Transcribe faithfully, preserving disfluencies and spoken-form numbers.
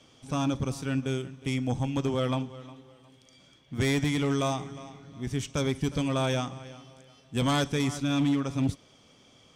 സംസ്ഥാന president T Muhammad വേളം, വേദിയിലുള്ള വിശിഷ്ട വ്യക്തിത്വങ്ങളായ ജമാഅത്തെ ഇസ്ലാമിയുടെ